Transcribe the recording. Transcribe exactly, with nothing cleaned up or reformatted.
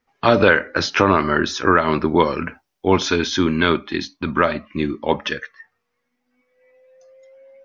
Other astronomers around the world also soon noticed the bright new object.